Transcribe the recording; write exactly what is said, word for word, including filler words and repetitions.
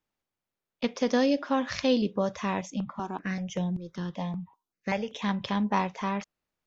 ابتدای کار خیلی با ترس این کار را انجام میدادم ولی کم کم بر ترس